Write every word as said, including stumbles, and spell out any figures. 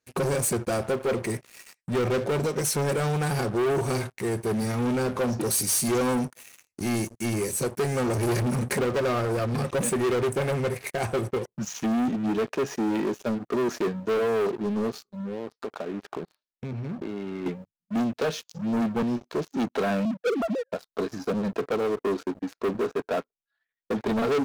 de acetato, porque yo recuerdo que eso eran unas agujas que tenían una composición y, y esa tecnología no creo que la vayamos a conseguir ahorita en el mercado. Sí, mira que sí, están produciendo unos, unos tocadiscos uh-huh. eh, vintage muy bonitos y traen precisamente para reproducir discos de acetato. El tema del